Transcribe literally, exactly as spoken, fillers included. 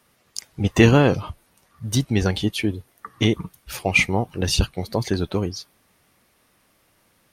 Mes terreurs! Dites mes inquiétudes, et, franchement, la circonstance les autorise.